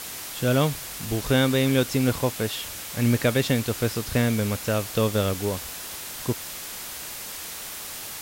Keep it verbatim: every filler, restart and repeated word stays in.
שלום, ברוכים הבאים ליוצאים לחופש. אני מקווה שאני תופס אתכם במצב טוב ורגוע.